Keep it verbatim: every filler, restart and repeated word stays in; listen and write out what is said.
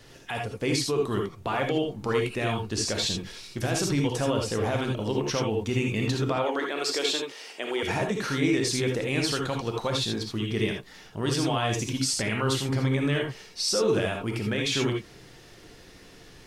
at the Facebook group, Bible Breakdown Discussion. We've had some people tell us they were having a little trouble getting into the Bible Breakdown Discussion, and we have had to create it so you have to answer a couple of questions before you get in. The reason why is to keep spammers from coming in there so that we can make sure we